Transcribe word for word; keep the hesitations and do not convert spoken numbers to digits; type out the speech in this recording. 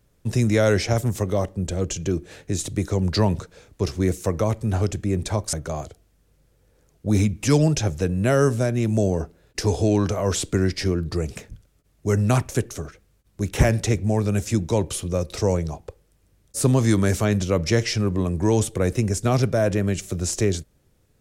One thing the Irish haven't forgotten how to do is to become drunk, but we have forgotten how to be intoxicated by God. We don't have the nerve anymore to hold our spiritual drink. We're not fit for it. We can't take more than a few gulps without throwing up. Some of you may find it objectionable and gross, but I think it's not a bad image for the state.